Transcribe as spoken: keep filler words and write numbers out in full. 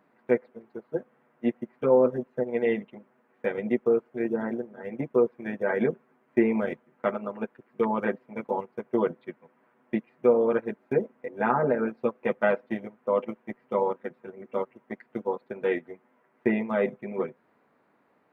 Expenses ഈ fixed overheads എങ്ങനെയായിരിക്കും? Seventy percentage ആയാലും നയൻറ്റി പെർസെൻറ്റേജ് ആയാലും സെയിം ആയിരിക്കും. കാരണം നമ്മൾ ഫിക്സ്ഡ് ഓവർഹെഡ്സിന്റെ കോൺസെപ്റ്റ് പഠിച്ചിരുന്നു. ഫിക്സ്ഡ് ഓവർഹെഡ്സ് എല്ലാ levels of കപ്പാസിറ്റിയിലും total fixed overheads അല്ലെങ്കിൽ ടോട്ടൽ ഫിക്സ്ഡ് കോസ്റ്റ് എന്തായിരിക്കും? സെയിം ആയിരിക്കും എന്ന് പറയും.